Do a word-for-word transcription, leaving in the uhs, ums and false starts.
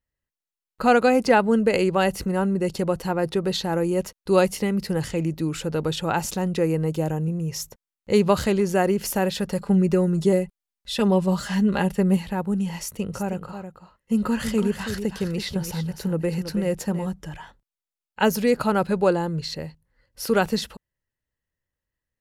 کارگاه جوون به ایوا اطمینان میده که با توجه به شرایط دوایت نمیتونه خیلی دور شده باشه و اصلاً جای نگرانی نیست. ایوا خیلی ظریف سرشو تکون میده و میگه شما واقعاً مرد مهربونی هستین کارگاه. انگار خیلی وقته که میشناسمتون و بهتون اعتماد دارم. از روی کاناپه بلند میشه. صورتش